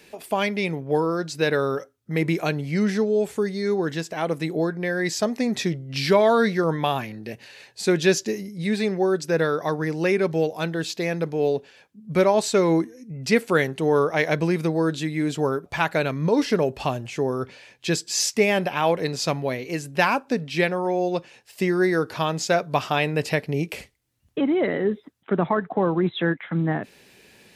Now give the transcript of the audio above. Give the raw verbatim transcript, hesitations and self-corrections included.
finding words that are maybe unusual for you or just out of the ordinary, something to jar your mind. So just using words that are, are relatable, understandable, but also different, or I, I believe the words you use were pack an emotional punch or just stand out in some way. Is that the general theory or concept behind the technique? It is. For the hardcore research from the